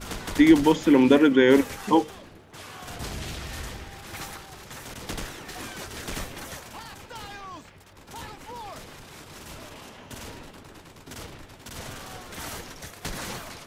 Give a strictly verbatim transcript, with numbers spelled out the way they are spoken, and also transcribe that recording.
تيجي تبص لمدرب زي يورجن كلوب،